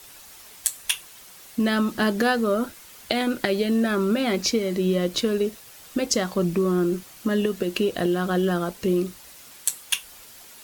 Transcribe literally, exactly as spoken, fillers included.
Nam agago en aye nam me acel i acholi me chako duon malube ki alaka laka piny.